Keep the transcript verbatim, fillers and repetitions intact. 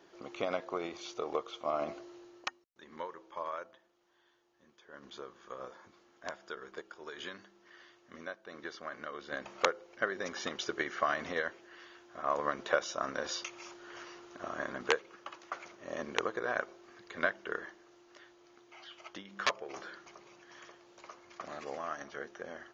Mechanically, still looks fine. The motor pod, in terms of uh, after the collision, I mean, that thing just went nose in, but everything seems to be fine here. I'll run tests on this uh, in a bit. And look at that, connector decoupled. One of the lines right there.